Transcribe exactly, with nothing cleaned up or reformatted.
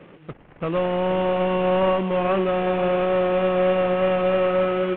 السلام على